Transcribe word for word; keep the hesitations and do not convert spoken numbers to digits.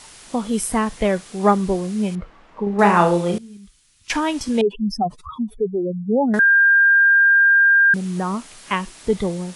while he sat there grumbling and growling and trying to make himself comfortable and warm, and knock at the door.